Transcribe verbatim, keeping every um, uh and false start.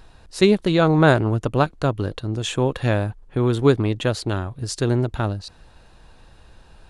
See if the young man with the black doublet and the short hair, who was with me just now, is still in the palace."